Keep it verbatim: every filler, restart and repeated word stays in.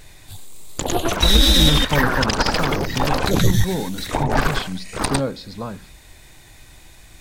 Living in polyphonic style can get different drawn as compositions throughout his life.